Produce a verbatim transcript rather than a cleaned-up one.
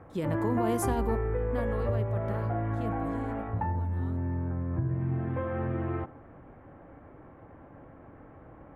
எனக்கும் வயசாகும். நான் நோய்வாய்ப்பட்டா என் பையன் என்ன பார்ப்பானா?